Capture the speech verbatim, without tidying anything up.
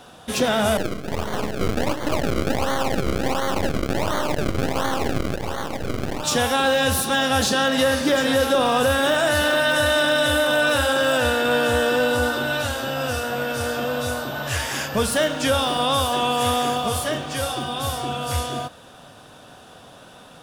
چقدر اسم قشنگت گریه داره، حسین جان.